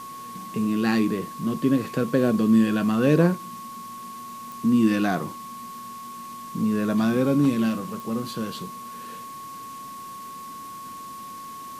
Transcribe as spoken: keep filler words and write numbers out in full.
en el aire, no tiene que estar pegando ni de la madera ni del aro, ni de la madera ni del aro, recuérdense de eso.